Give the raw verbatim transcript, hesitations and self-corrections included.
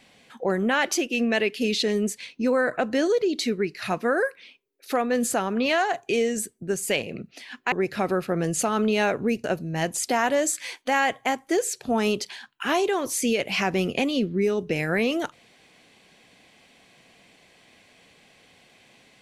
or not taking medications, your ability to recover from insomnia is the same. I recover from insomnia of med status that at this point, I don't see it having any real bearing